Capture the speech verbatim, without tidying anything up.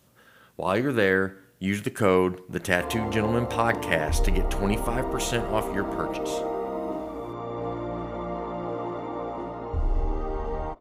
While you're there, use the code The Tattooed Gentleman Podcast to get twenty-five percent off your purchase.